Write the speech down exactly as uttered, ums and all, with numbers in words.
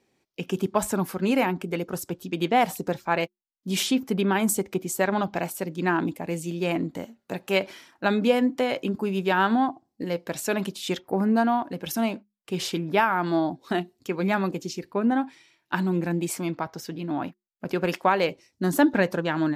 e che ti possano fornire anche delle prospettive diverse per fare gli shift di mindset che ti servono per essere dinamica, resiliente, perché l'ambiente in cui viviamo, le persone che ci circondano, le persone che scegliamo, eh, che vogliamo che ci circondano, hanno un grandissimo impatto su di noi, motivo per il quale non sempre le troviamo